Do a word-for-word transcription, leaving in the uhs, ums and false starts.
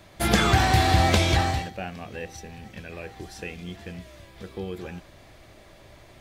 In a band like this, in, in a local scene, you can record when